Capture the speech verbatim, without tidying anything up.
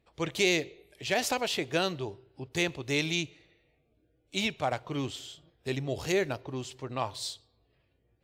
Porque já estava chegando o tempo dele ir para a cruz, dele morrer na cruz por nós.